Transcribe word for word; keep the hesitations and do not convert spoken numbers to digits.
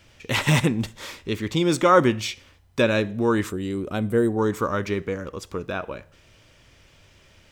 And if your team is garbage, then I worry for you. I'm very worried for R J Barrett, let's put it that way.